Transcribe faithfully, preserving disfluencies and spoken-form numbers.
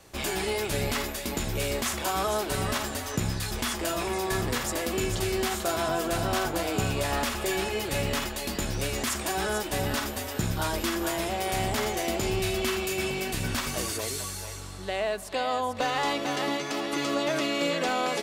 Healing is calling. It's gonna take you far away. I feel it. It's coming. Are you ready? Are you ready? Let's go back to where it all